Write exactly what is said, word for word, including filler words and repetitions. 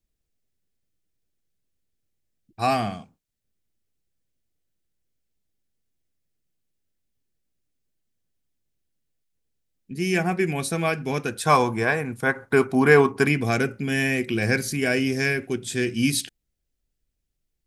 हाँ जी, यहाँ भी मौसम आज बहुत अच्छा हो गया है। इनफैक्ट पूरे उत्तरी भारत में एक लहर सी आई है, कुछ ईस्ट